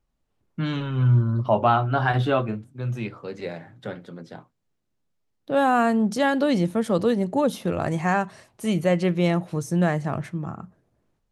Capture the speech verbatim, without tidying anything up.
嗯，好吧，那还是要跟跟自己和解。照你这么讲，对啊，你既然都已经分手，都已经过去了，你还要自己在这边胡思乱想是吗？